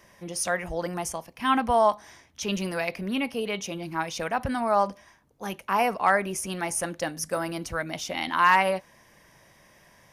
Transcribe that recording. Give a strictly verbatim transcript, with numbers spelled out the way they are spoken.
and just started holding myself accountable, changing the way I communicated, changing how I showed up in the world, like I have already seen my symptoms going into remission. I